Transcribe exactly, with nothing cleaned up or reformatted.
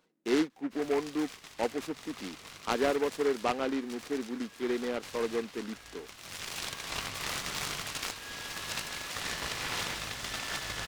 এই কূপমণ্ডূক অপশক্তিটি হাজার বছরের বাঙালির মুখের গুলি কেড়ে নেওয়ার ষড়যন্ত্রে লিপ্ত।